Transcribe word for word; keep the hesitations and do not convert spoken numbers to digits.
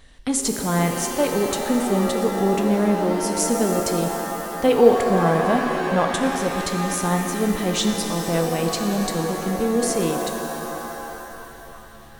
As to clients, they ought to conform to the ordinary rules of civility. They ought, moreover, not to exhibit any signs of impatience while they are waiting until they can be received.